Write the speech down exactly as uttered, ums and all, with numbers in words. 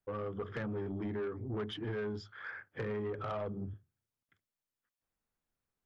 of the family leader, which is a um,